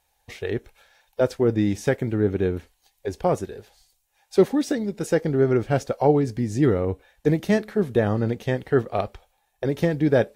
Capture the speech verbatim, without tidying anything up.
shape, that's where the second derivative is positive. So if we're saying that the second derivative has to always be zero, then it can't curve down and it can't curve up, and it can't do that